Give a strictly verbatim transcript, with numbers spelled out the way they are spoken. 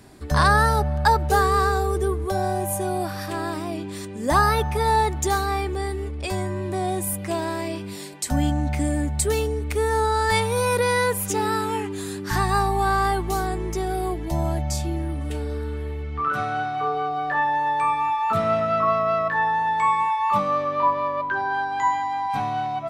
Up above the world so high, like a diamond in the sky. Twinkle, twinkle, little star, how I wonder what you are.